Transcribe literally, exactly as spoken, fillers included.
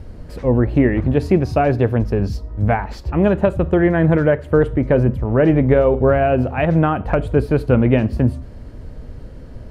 over here. You can just see the size difference is vast. I'm going to test the thirty-nine hundred X first because it's ready to go, whereas I have not touched the system, again, since